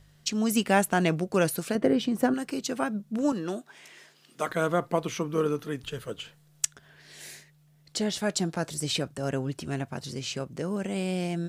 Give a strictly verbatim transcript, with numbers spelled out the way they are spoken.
Și muzica asta ne bucură sufletele și înseamnă că e ceva bun, nu? Dacă ai avea patruzeci și opt de ore de trăit, ce ai face? Ce aș face în patruzeci și opt de ore, ultimele patruzeci și opt de ore?